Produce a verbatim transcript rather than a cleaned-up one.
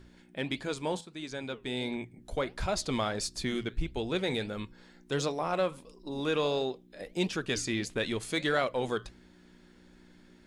And because most of these end up being quite customized to the people living in them, there's a lot of little intricacies that you'll figure out over time.